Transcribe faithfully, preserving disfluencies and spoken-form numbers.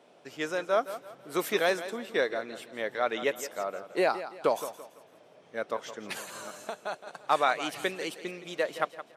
Dass ich hier sein darf? So viel Reisen tue ich ja gar nicht mehr, gerade jetzt gerade. Ja, doch. Ja, doch, stimmt. Aber ich bin, ich bin wieder, ich habe